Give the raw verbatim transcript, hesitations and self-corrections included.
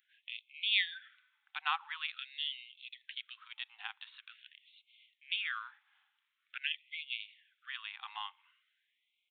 near, but not really among other people who didn't have disabilities. Near, but not really, really among.